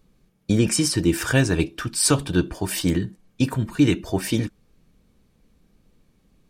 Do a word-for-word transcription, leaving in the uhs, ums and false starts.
Il existe des fraises avec toutes sortes de profils, y compris des profils